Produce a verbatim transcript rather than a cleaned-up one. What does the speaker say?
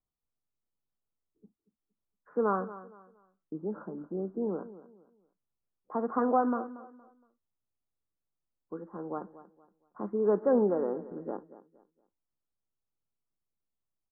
是吗？已经很接近了。他是贪官吗？不是贪官，他是一个正义的人，是不是？